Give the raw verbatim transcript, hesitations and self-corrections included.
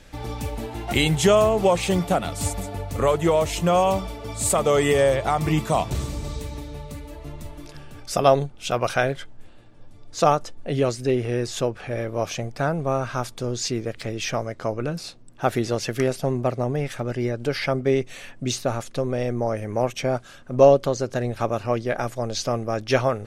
اینجا واشنگتن است. رادیو آشنا، صدای امریکا. سلام، شب خیر. ساعت یازده صبح واشنگتن و هفت و سی دقیقه شام کابل است. حفیظ آصفی هستم. برنامه خبری دوشنبه بیست و هفتم ماه مارچ با تازه ترین خبرهای افغانستان و جهان